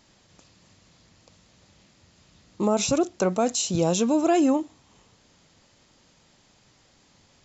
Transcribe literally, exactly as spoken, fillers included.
маршрут трубач я живу в раю